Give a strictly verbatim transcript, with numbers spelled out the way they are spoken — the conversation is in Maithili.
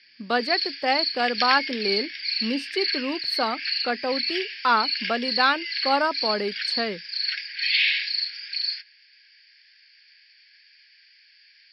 बजट तय करबाक लेल निश्चित रूपसँ कटौती आ बलिदान करय पड़ैत छै।